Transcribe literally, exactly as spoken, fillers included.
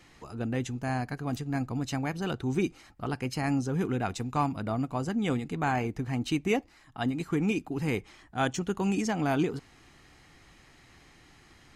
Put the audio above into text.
Gần đây chúng ta, các cơ quan chức năng có một trang web rất là thú vị, đó là cái trang dấu hiệu lừa đảo chấm com. Ở đó nó có rất nhiều những cái bài thực hành chi tiết, những cái khuyến nghị cụ thể. À, chúng tôi có nghĩ rằng là liệu